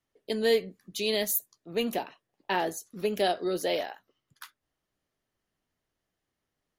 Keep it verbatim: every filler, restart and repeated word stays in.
in the genus Vinca as Vinca rosea.